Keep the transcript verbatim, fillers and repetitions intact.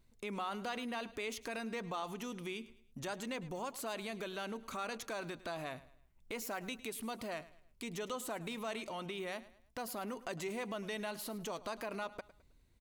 ਇਮਾਨਦਾਰੀ ਨਾਲ ਪੇਸ਼ ਕਰਨ ਦੇ ਬਾਵਜੂਦ ਵੀ ਜੱਜ ਨੇ ਬਹੁਤ ਸਾਰੀਆਂ ਗੱਲਾਂ ਨੂੰ ਖਾਰਜ ਕਰ ਦਿੱਤਾ ਹੈ। ਇਹ ਸਾਡੀ ਕਿਸਮਤ ਹੈ ਕਿ ਜਦੋਂ ਸਾਡੀ ਵਾਰੀ ਆਉਂਦੀ ਹੈ ਤਾਂ ਸਾਨੂੰ ਅਜਿਹੇ ਬੰਦੇ ਨਾਲ ਸਮਝੌਤਾ ਕਰਨਾ ਪੈ